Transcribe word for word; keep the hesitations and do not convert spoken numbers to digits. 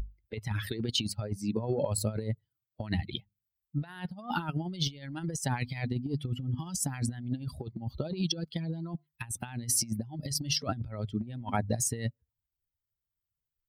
به تخریب چیزهای زیبا و آثار هنریه. بعدها اقوام ژرمن به سرکردگی توتون‌ها سرزمین‌های خودمختاری ایجاد کردن و از قرن سیزدهم اسمش رو امپراتوری مقدس